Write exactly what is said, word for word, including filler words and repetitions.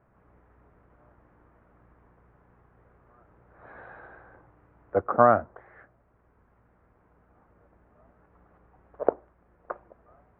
The crunch.